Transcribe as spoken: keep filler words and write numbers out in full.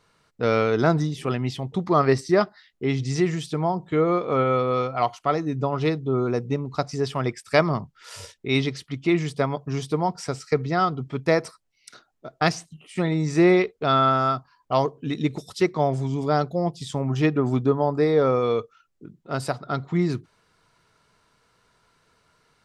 euh, lundi sur l'émission Tout pour investir. Et je disais justement que, euh, alors je parlais des dangers de la démocratisation à l'extrême. Et j'expliquais justement, justement que ça serait bien de peut-être institutionnaliser un. Alors, les, les courtiers, quand vous ouvrez un compte, ils sont obligés de vous demander euh, un, certain, un quiz